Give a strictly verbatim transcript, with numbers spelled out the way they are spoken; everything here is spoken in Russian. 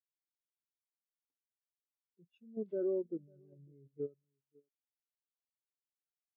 Почему дорога меня не идет?